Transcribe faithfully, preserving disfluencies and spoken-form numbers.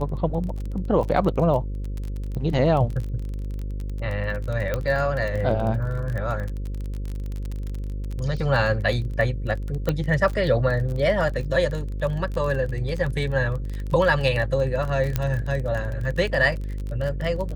không không không không có phải áp lực lắm đâu. Mình nghĩ thế không? À tôi hiểu cái đó này, à. Hiểu rồi. Nói chung là tại tại là tôi chỉ hơi sốc cái vụ mà vé thôi. Từ đó giờ tôi trong mắt tôi là tiền vé xem phim là bốn mươi lăm ngàn là tôi gỡ hơi hơi hơi gọi là hơi tiếc rồi đấy. Còn nó thấy quốc